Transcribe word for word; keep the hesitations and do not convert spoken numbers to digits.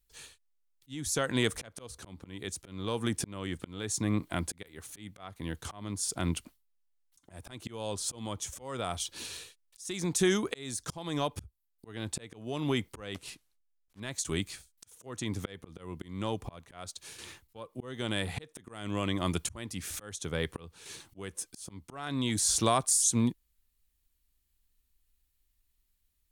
You certainly have kept us company. It's been lovely to know you've been listening and to get your feedback and your comments. And uh, thank you all so much for that. Season two is coming up. We're going to take a one-week break next week. fourteenth of April, there will be no podcast, but we're going to hit the ground running on the twenty-first of April with some brand new slots, some